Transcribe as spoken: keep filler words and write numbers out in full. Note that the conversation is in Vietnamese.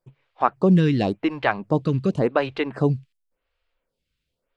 hoặc có nơi lại tin rằng Pocong có thể bay trên không.